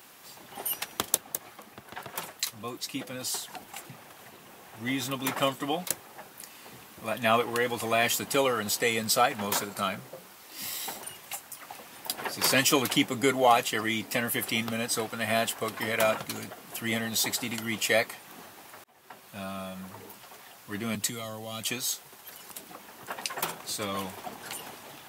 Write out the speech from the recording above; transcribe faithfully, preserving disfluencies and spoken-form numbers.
Boat's keeping us reasonably comfortable. But now that we're able to lash the tiller and stay inside most of the time. It's essential to keep a good watch every ten or fifteen minutes. Open the hatch, poke your head out, do a three hundred sixty degree check. Um, we're doing two hour watches. So